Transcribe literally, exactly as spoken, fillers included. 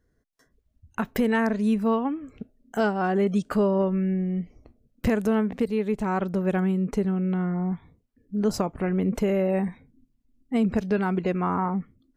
Appena arrivo, uh, le dico um, perdonami per il ritardo, veramente non... Uh, lo so, probabilmente è imperdonabile, ma